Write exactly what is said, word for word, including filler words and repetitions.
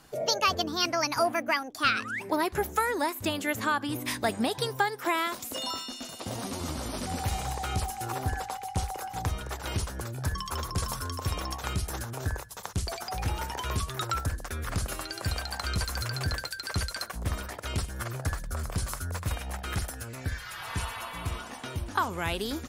Think I can handle an overgrown cat. Well, I prefer less dangerous hobbies, like making fun crafts. Alrighty.